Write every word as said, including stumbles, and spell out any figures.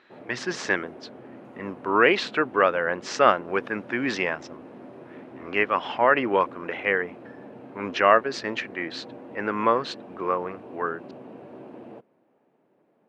Missus Simmons embraced her brother and son with enthusiasm and gave a hearty welcome to Harry, whom Jarvis introduced in the most glowing words.